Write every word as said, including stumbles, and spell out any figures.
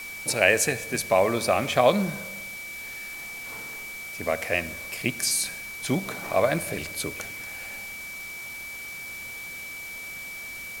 Reise des Paulus anschauen. Die war kein Kriegszug, aber ein Feldzug.